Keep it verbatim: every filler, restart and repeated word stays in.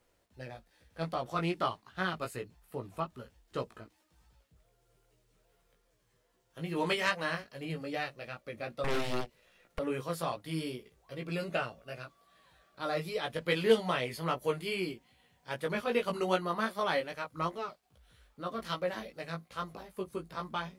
นะครับคำตอบข้อนี้ตอบ ห้าเปอร์เซ็นต์ ฝนฟับเลยจบครับอันนี้ถือว่าไม่ยากนะอันนี้ยังไม่ยากนะครับเป็นการตะลุยตะลุยข้อสอบที่อันนี้เป็นเรื่องเก่านะครับอะไรที่อาจจะเป็นเรื่องใหม่สำหรับคนที่อาจจะไม่ค่อยได้คำนวณมามากเท่าไหร่นะครับน้องก็น้องก็ทำไปได้นะครับทำไปฝึกฝึกทำไป